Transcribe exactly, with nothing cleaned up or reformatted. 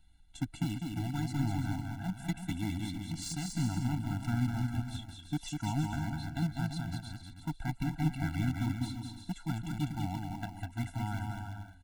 To keep always in order and fit for use is set a number of referring methods with strong hooks and assets for packing and carrying goods, which were to be bought at every fire.